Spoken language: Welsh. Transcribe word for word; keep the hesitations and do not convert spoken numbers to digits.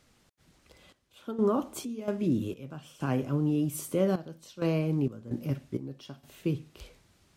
Rhyngo ti a fi efallai awn ni eistedd ar y trên i fod yn erbyn y traffig.